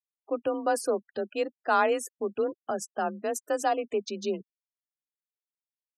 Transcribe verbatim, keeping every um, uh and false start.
कुटुंब सोंपतकीर काळीज फुटून अस्ताव्यस्त जाली तेची जीण.